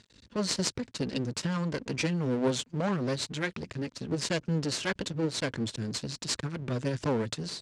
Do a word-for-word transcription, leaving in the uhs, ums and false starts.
It was suspected in the town that the general was more or less directly connected with certain disreputable circumstances discovered by the authorities,